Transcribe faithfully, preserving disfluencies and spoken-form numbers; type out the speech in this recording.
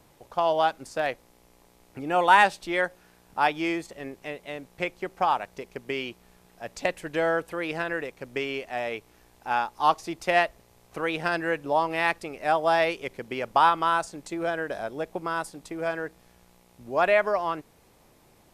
will call up and say, you know, last year I used, and, and, and pick your product. It could be a Tetradur three hundred, it could be a uh, Oxytet three hundred long-acting L A, it could be a Biomycin two hundred, a Liquimycin two hundred, whatever on